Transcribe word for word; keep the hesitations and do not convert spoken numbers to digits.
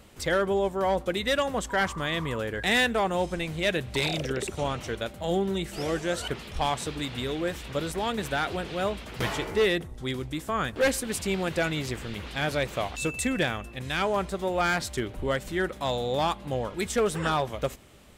terrible overall, but he did almost crash my emulator. And on opening, he had a dangerous Quancher that only Florges could possibly deal with, but as long as that went well, which it did, we would be fine. The rest of his team went down easy for me, as I thought. So two down, and now on to the last two, who I feared a lot more. We chose Malva, the